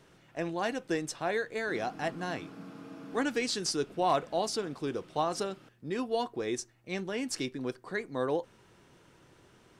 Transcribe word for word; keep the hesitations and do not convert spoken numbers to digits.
and light up the entire area at night. Renovations to the quad also include a plaza, new walkways, and landscaping with crepe myrtle.